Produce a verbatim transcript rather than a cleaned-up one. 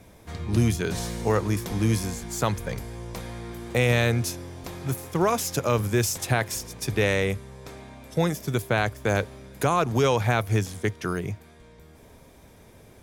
loses, or at least loses something. And the thrust of this text today points to the fact that God will have his victory.